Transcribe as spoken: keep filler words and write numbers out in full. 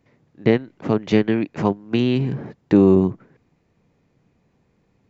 then from January from May to